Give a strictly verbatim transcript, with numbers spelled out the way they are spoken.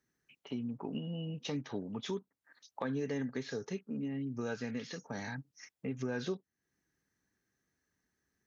Thì mình cũng tranh thủ một chút, coi như đây là một cái sở thích, ơ, vừa rèn luyện sức khỏe, vừa giúp